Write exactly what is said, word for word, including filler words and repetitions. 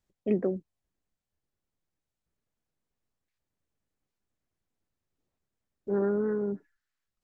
El Doom. Ah,